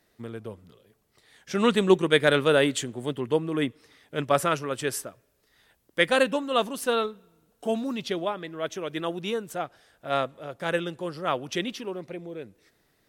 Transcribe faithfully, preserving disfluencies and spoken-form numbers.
numele Domnului. Și un ultim lucru pe care îl văd aici în cuvântul Domnului, în pasajul acesta, pe care Domnul a vrut să-l comunice oamenilor acelor din audiența uh, uh, care îl înconjurau, ucenicilor în primul rând.